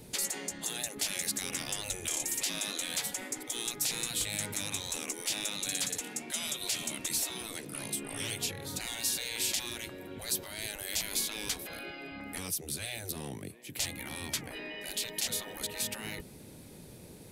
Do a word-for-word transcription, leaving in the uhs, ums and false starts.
Iron Banks got her on the no-fly list. Small town, she ain't got a lot of mileage. Good Lord, these silent girls righteous. Tennessee shawty, whisper in her ear softly. Got some Zans on me, she can't get off me. Then she took some whiskey straight.